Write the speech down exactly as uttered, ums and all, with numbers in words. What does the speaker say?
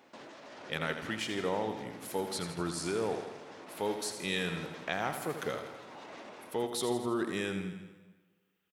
And I appreciate all of you, folks in Brazil, folks in Africa, folks over in